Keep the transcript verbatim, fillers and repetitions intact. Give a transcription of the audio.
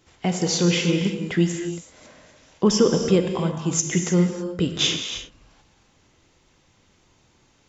as a socially twist also appeared on his Twitter page.